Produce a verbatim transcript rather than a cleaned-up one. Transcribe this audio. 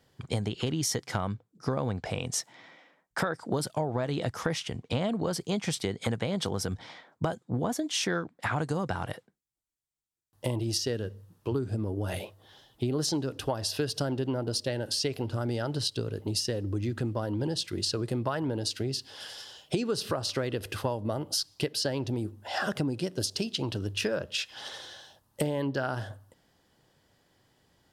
in the eighties sitcom Growing Pains. Kirk was already a Christian and was interested in evangelism, but wasn't sure how to go about it. And he said it blew him away. He listened to it twice. First time didn't understand it. Second time he understood it. And he said, would you combine ministries? So we combined ministries. He was frustrated for twelve months, kept saying to me, how can we get this teaching to the church? And uh,